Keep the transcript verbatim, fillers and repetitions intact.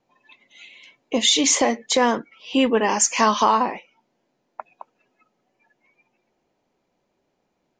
If she said jump, he would ask how high.